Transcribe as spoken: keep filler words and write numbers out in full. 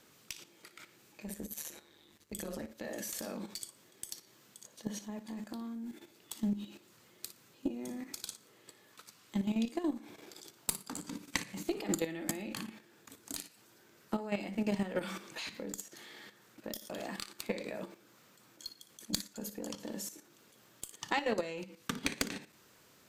I guess it's, it goes like this, so put this side back on, and here, and there you go. I think I'm doing it right. Oh wait, I think I had it wrong backwards. But, oh yeah, here you go. It's supposed to be like this. Either way,